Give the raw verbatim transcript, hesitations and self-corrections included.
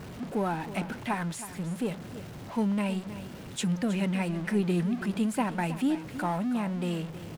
của Epoch Times tiếng Việt. Hôm nay, chúng tôi hân hạnh gửi đến quý thính giả bài viết có nhan đề